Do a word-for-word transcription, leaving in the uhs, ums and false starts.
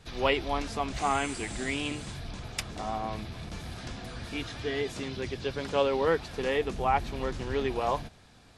white ones sometimes, or green. Um, each day it seems like a different color works. Today the black's been working really well.